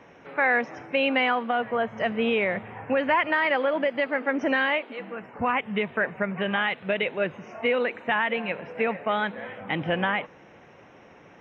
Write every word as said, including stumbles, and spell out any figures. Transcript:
First female vocalist of the year. Was that night a little bit different from tonight? It was quite different from tonight, but it was still exciting. It was still fun. And tonight